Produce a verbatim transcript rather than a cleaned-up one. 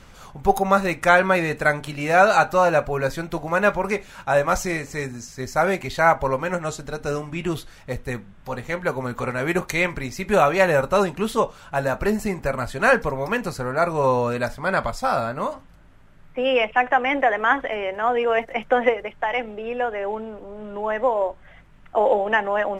un poco más de calma y de tranquilidad a toda la población tucumana, porque además se, se, se sabe que ya por lo menos no se trata de un virus, este, por ejemplo, como el coronavirus, que en principio había alertado incluso a la prensa internacional por momentos a lo largo de la semana pasada, ¿no? Sí, exactamente. Además, eh, no digo esto de, de estar en vilo de un, un nuevo o, o una nue un